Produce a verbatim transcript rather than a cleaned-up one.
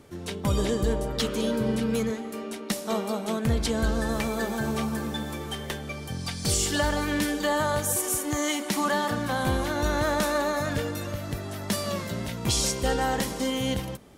Olib keting meni onajon, tushlarimda sizni ko'rarman, ishtalar deb